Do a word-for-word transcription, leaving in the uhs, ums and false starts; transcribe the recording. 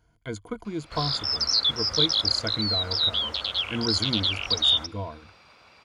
As quickly as possible, he replaced his second dial cover and resumed his place on guard.